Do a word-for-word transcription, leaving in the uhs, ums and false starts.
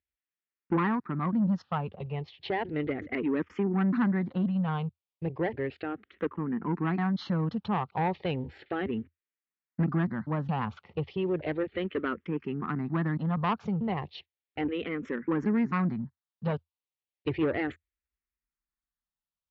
While promoting his fight against Chad Mendes at U F C one eighty-nine, McGregor stopped the Conan O'Brien show to talk all things fighting. McGregor was asked if he would ever think about taking on Mayweather in a boxing match, and the answer was a resounding, "Duh." If you're asked